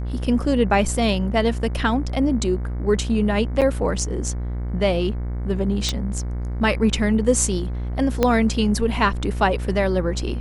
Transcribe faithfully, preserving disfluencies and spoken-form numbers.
He concluded by saying that if the Count and the Duke were to unite their forces, they, the Venetians, might return to the sea, and the Florentines would have to fight for their liberty.